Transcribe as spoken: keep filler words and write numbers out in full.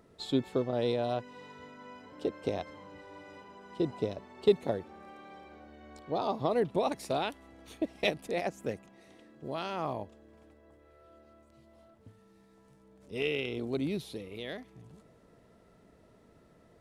suit for my uh, Kit Kat. Kid Kat. Kid cart. Wow, a hundred bucks, huh? Fantastic. Wow. Hey, what do you say here?